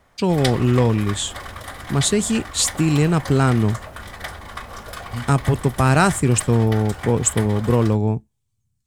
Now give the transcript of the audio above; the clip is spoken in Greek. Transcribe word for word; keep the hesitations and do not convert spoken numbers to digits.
ο Λόλης μας έχει στείλει ένα πλάνο από το παράθυρο στο, στο πρόλογο